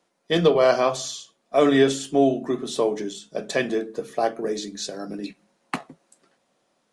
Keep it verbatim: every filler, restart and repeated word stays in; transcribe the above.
In the warehouse, only a small group of soldiers attended the flag-raising ceremony.